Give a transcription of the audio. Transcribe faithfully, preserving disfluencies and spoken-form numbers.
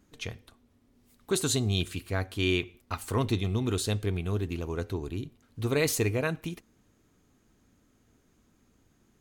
cento. Questo significa che, a fronte di un numero sempre minore di lavoratori, dovrà essere garantita